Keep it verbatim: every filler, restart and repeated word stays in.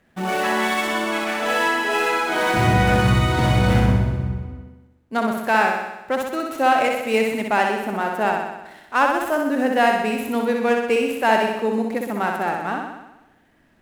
नमस्कार, प्रस्तुत छ एसपीएस नेपाली समाचार। आज सन् दुई हजार बीस नोभेम्बर तेईस तारिखको मुख्य समाचारमा